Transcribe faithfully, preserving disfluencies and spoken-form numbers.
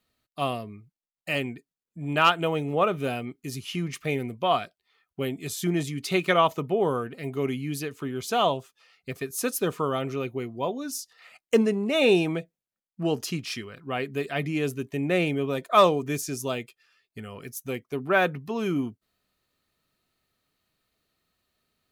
Um, and not knowing one of them is a huge pain in the butt. When, as soon as you take it off the board and go to use it for yourself, if it sits there for a round, you're like, wait, what was, and the name will teach you it, right? The idea is that the name, you'll be like, oh, this is like, you know, it's like the red, blue